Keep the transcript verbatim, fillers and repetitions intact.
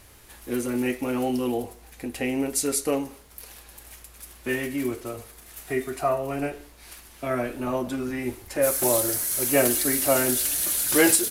is I make my own little containment system baggie with a paper towel in it. Alright, now I'll do the tap water. Again, three times. Rinse it.